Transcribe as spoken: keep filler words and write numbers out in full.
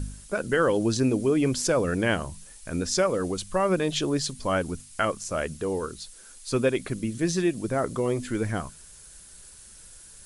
That barrel was in the Williams cellar now, and the cellar was providentially supplied with outside doors, so that it could be visited without going through the house.